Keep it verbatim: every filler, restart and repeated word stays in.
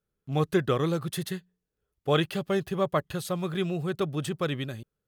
ମୋତେ ଡର ଲାଗୁଛି ଯେ ପରୀକ୍ଷା ପାଇଁ ଥିବା ପାଠ୍ୟସାମଗ୍ରୀ ମୁଁ ହୁଏତ ବୁଝିପାରିବି ନାହିଁ।